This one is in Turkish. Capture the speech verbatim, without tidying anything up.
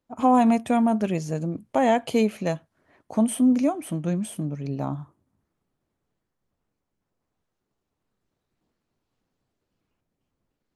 How I Met Your Mother izledim. Bayağı keyifli. Konusunu biliyor musun? Duymuşsundur illa.